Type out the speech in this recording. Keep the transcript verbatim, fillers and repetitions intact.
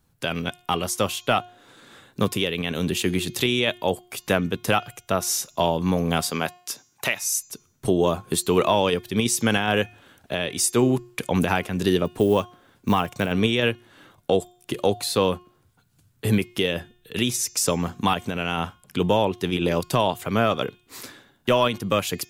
den allra största noteringen under tjugohundratjugotre, och den betraktas av många som ett test på hur stor A I-optimismen är eh, i stort, om det här kan driva på marknaden mer, och också hur mycket risk som marknaderna globalt är villiga att ta framöver. Jag är inte börsexpert